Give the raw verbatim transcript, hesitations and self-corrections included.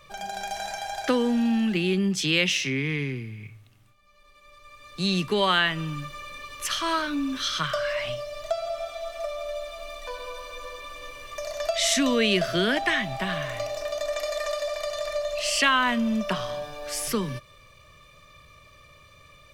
东临碣石，以观沧海。水河淡淡，山岛送。